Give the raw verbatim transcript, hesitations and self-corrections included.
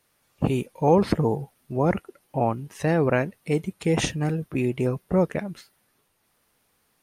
He also worked on several educational video programs.